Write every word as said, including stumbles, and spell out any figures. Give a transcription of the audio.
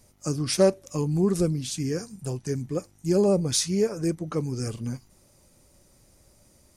adossat al mur de migdia del temple i a la masia d'època moderna.